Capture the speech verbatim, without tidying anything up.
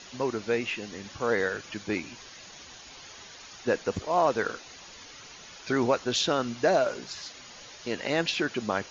motivation in prayer to be that the Father, through what the Son does, in answer to my